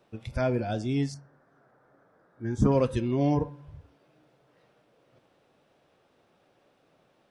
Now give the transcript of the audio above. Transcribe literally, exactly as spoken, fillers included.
الكتاب العزيز من سورة النور